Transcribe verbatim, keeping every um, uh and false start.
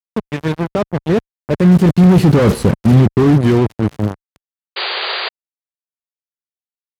без результата нет. Это нетерпимая ситуация. И не то и дело.